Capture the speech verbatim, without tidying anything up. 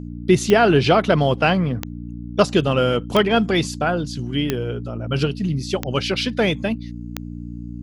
spécial Jacques Lamontagne. Parce que dans le programme principal, si vous voulez, euh, dans la majorité de l'émission, on va chercher Tintin.